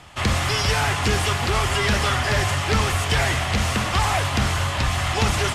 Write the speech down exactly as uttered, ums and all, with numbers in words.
The act is approaching and there is no escape. I must